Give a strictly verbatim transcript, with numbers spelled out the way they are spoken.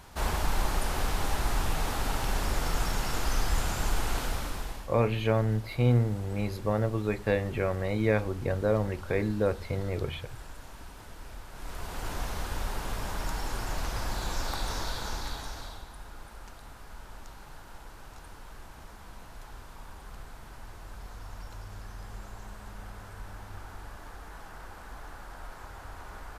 آرژانتین میزبان بزرگترین جامعه یهودیان در آمریکای لاتین میباشد.